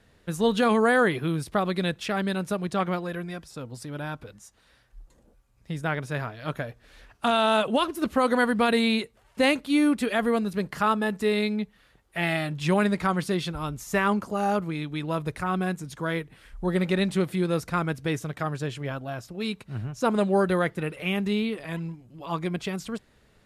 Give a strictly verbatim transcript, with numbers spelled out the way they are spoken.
It's Little Joe Harari, who's probably going to chime in on something we talk about later in the episode. We'll see what happens. He's not going to say hi. Okay. Uh, welcome to the program, everybody. Thank you to everyone that's been commenting and joining the conversation on SoundCloud. We we love the comments. It's great. We're going to get into a few of those comments based on a conversation we had last week. Mm-hmm. Some of them were directed at Andy, and I'll give him a chance to respond.